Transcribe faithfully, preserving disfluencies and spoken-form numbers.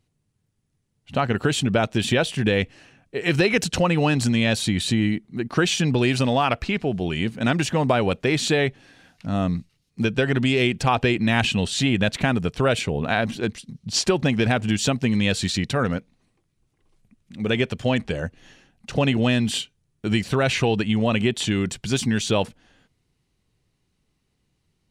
I was talking to Christian about this yesterday. If they get to twenty wins in the S E C, Christian believes, and a lot of people believe, and I'm just going by what they say, um, that they're going to be a top eight national seed. That's kind of the threshold. I, I still think they'd have to do something in the S E C tournament, but I get the point there. twenty wins, the threshold that you want to get to to position yourself